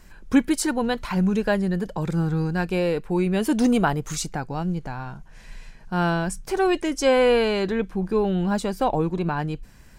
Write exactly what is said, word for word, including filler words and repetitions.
불빛을 보면 달무리가 지는 듯 어른어른하게 보이면서 눈이 많이 부시다고 합니다. 아, 스테로이드제를 복용하셔서 얼굴이 많이